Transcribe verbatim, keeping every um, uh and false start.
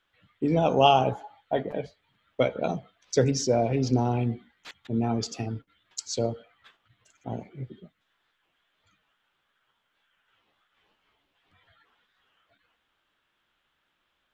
he's not live, I guess. But uh, so he's uh, he's nine, and now he's ten. So, all right, here we go.